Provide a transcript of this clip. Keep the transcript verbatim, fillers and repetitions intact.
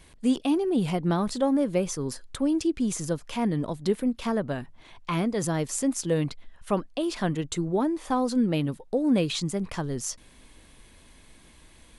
The enemy had mounted on their vessels twenty pieces of cannon of different caliber, and, as I have since learnt, from eight hundred to one thousand men of all nations and colours.